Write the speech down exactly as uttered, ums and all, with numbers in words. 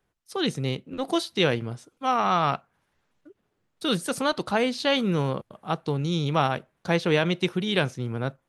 そうですね。残してはいます。まあ、ちょっと実はその後会社員の後に、まあ、会社を辞めてフリーランスに今なっ